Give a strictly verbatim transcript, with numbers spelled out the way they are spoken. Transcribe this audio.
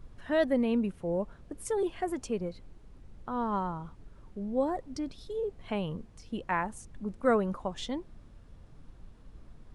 Heard the name before, but still he hesitated. Ah, what did he paint? He asked with growing caution.